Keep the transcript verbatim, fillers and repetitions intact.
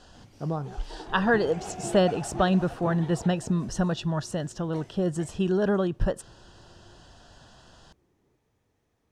Among us. I heard it said, explained before, and this makes so much more sense to little kids, is he literally puts